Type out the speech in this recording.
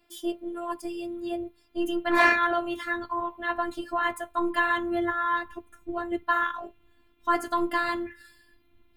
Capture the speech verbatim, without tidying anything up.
คิดโน้จะเย็นๆจริงๆปัญหาเรามีทางออกนะบางทีเขาอาจจะต้องการเวลาทบทวนหรือเปล่าเขาอาจจะต้องการ